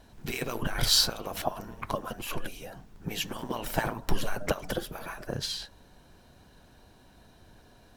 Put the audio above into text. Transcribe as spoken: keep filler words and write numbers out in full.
Ve a abeurar-se a la font com en solia, més no amb el ferm posat d'altres vegades.